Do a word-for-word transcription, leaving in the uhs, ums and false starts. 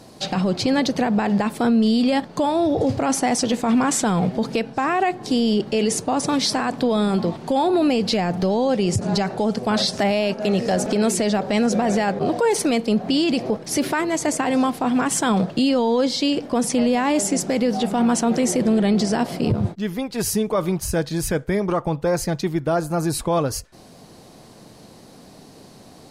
A rotina de trabalho da família com o processo de formação, porque para que eles possam estar atuando como mediadores, de acordo com as técnicas, que não seja apenas baseado no conhecimento empírico, se faz necessário uma formação. E hoje, conciliar esses períodos de formação tem sido um grande desafio. De vinte e cinco a vinte e sete de setembro acontecem atividades nas escolas.